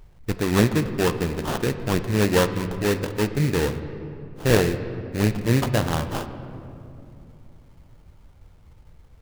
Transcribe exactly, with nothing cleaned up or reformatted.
With the limpet fork and the stick pointing a welcome toward the open door, Harry went into the house.